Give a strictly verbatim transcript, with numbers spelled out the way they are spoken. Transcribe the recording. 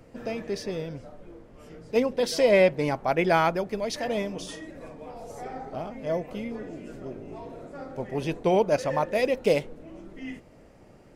Tem T C M. Tem um T C E bem aparelhado, é o que nós queremos. Tá? É o que o, o propositor dessa matéria quer.